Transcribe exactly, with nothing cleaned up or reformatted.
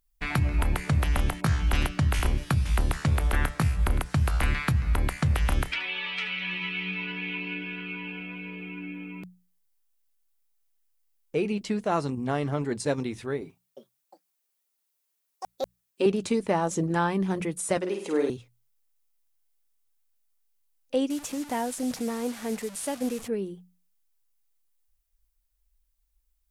eighty-two thousand nine hundred seventy-three. eighty-two thousand nine hundred seventy-three. eighty-two thousand nine hundred seventy-three.